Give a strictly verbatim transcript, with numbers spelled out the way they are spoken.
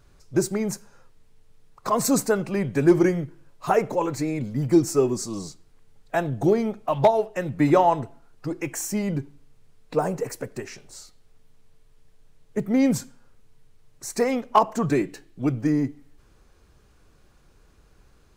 This means consistently delivering high quality legal services and going above and beyond to exceed client expectations. It means staying up to date with the